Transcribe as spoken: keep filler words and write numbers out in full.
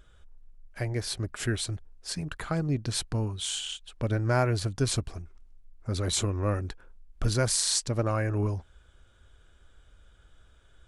Angus McPherson seemed kindly disposed, but in matters of discipline, as I soon learned, possessed of an iron will.